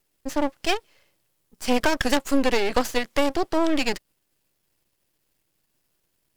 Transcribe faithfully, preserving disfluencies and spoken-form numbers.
새롭게 제가 그 작품들을 읽었을 때도 떠올리게